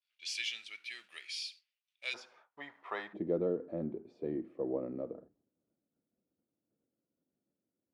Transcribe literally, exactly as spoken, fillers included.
decisions with your grace, as we pray together and say for one another.